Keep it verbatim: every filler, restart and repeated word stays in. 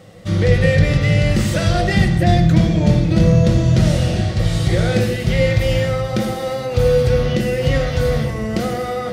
Benemedi saadetten kovuldu. Gölgemi aldım yanıma.